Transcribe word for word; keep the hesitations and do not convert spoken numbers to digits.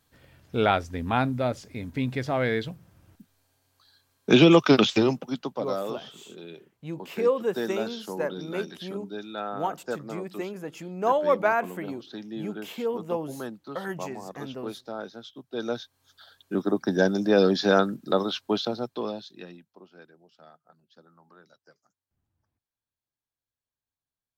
las demandas, en fin, ¿qué sabe de eso? Eso es lo que nos tiene un poquito parados. Eh, you kill the things that make you want to do things that you know are bad for you. You kill those urges and those. A esas tutelas. Yo creo que ya en el día de hoy se dan las respuestas a todas y ahí procederemos a anunciar el nombre de la terna.